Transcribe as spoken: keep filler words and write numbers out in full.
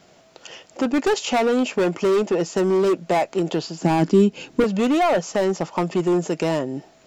The biggest challenge when planning to assimilate back into society was building up a sense of confidence again.